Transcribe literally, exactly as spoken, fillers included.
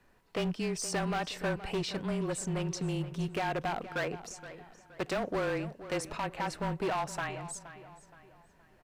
Thank you so much for patiently listening to me geek out about grapes. But don't worry, this podcast won't be all science.